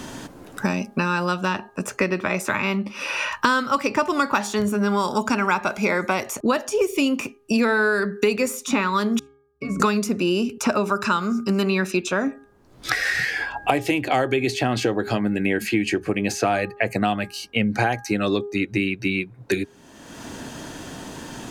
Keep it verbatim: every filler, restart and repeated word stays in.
Right. No, I love that. That's good advice, Ryan. Um, okay, a couple more questions and then we'll we'll kind of wrap up here. But what do you think your biggest challenge is going to be to overcome in the near future? I think our biggest challenge to overcome in the near future, putting aside economic impact, you know, look, the the the the